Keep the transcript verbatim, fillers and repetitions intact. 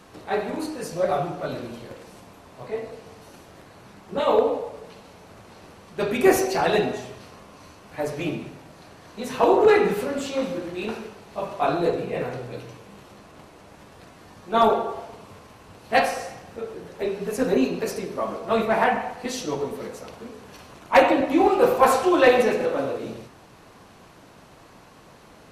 I've used this word Anupallavi here. Okay? Now, the biggest challenge has been is how do I differentiate between a Pallavi and Anupallavi? Now, that's, that's a very interesting problem. Now, if I had his slokam, for example, I can tune the first two lines as the Pallavi